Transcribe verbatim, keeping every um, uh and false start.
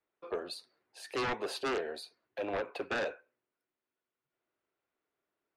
slippers, scaled the stairs, and went to bed.